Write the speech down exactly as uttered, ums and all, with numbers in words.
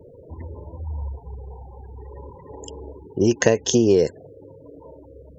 И какие?